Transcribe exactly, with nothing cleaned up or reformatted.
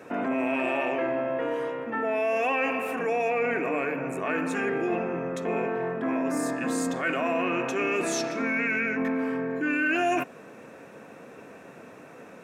Mein Fräulein, seien Sie munter, das ist ein altes Stück.